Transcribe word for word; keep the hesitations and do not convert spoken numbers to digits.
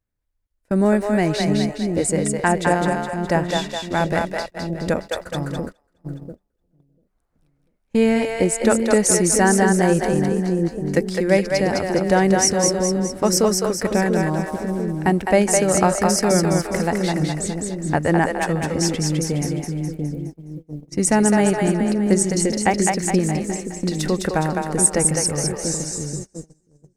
For more information, visit agile dash rabbit dot com. Here is Doctor Susanna Nadine, the curator of the Dinosaurs, Fossils Crocodilomorph, and Basal Archosauromorph collections at the Natural History Museum. Susanna Nadine visited Exeter Phoenix to talk about the Stegosaurus.